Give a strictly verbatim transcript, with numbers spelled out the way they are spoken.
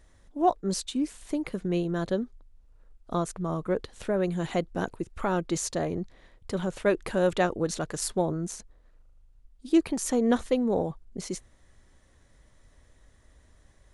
"What must you think of me, madam?" asked Margaret, throwing her head back with proud disdain, till her throat curved outwards like a swan's. "You can say nothing more, Missus